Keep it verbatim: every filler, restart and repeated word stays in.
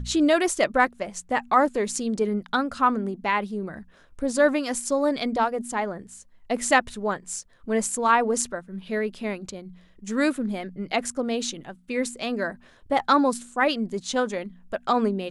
She noticed at breakfast that Arthur seemed in an uncommonly bad humor, preserving a sullen and dogged silence, except once, when a sly whisper from Harry Carrington drew from him an exclamation of fierce anger that almost frightened the children, but only made